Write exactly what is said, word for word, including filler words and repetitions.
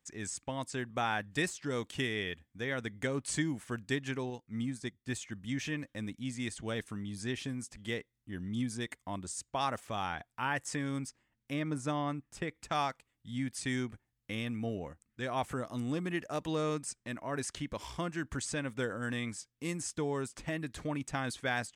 is sponsored by DistroKid. They are the go-to for digital music distribution and the easiest way for musicians to get your music onto Spotify, iTunes, Amazon, TikTok, YouTube, and more. They offer unlimited uploads, and artists keep one hundred percent of their earnings in stores ten to twenty times faster